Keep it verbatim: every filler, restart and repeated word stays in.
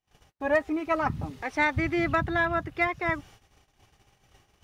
तो रेसिंग के लागतन। अच्छा दीदी बतलाओ तो क्या क्या